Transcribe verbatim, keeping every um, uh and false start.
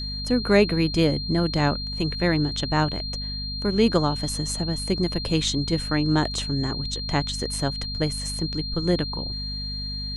Sir Gregory did, no doubt, think very much about it, for legal offices have a signification differing much from that which attaches itself to places simply political.